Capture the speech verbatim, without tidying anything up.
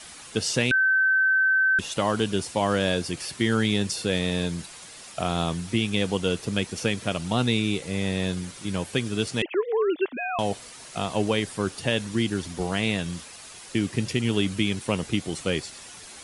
the same started as far as experience and um, being able to, to make the same kind of money and, you know, things of this nature? Or is it now uh, a way for Ted Reader's brand to continually be in front of people's face?